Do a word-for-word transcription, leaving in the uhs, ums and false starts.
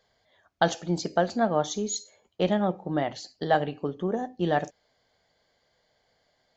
Els principals negocis eren el comerç, l'agricultura i l'artesania.